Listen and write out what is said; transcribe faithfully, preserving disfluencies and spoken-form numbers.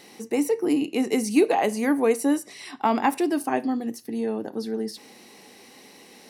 is basically is, is you guys, your voices. Um, after the five more minutes video that was released